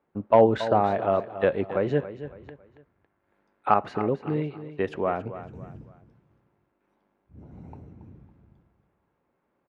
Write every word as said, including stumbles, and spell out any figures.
both sides of the equation? Absolutely, this one.